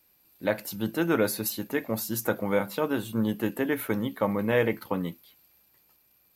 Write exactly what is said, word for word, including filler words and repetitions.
L'activité de la société consiste à convertir des unités téléphoniques en monnaie électronique.